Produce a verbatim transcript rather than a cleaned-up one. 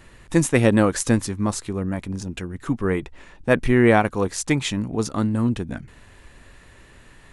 Since they had no extensive muscular mechanism to recuperate, that periodical extinction was unknown to them.